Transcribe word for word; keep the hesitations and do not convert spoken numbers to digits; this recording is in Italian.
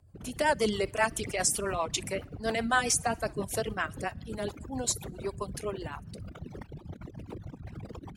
L'entità delle pratiche astrologiche non è mai stata confermata in alcuno studio controllato.